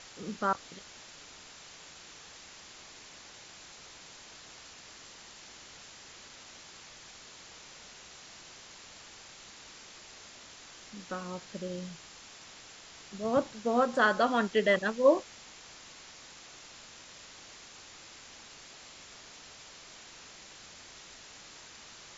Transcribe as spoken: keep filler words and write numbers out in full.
बाप रे। बाप रे। बहुत बहुत ज्यादा हॉन्टेड है ना वो।